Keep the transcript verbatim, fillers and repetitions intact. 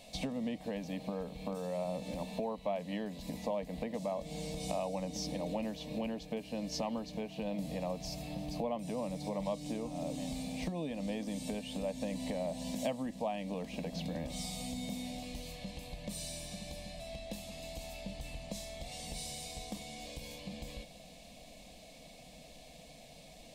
It's driven me crazy for, for uh, you know, four or five years. It's all I can think about uh, when it's, you know, winter's, winter's fishing, summer's fishing. You know, it's, it's what I'm doing. It's what I'm up to. Uh, truly an amazing fish that I think uh, every fly angler should experience.